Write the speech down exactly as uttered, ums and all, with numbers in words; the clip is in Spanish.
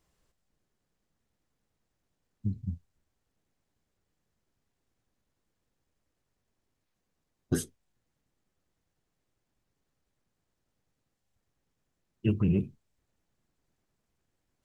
Pues, ujú.